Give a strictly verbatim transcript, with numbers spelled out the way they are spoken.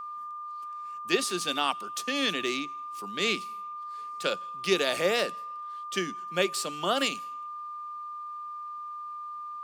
This is an opportunity for me to get ahead, to make some money.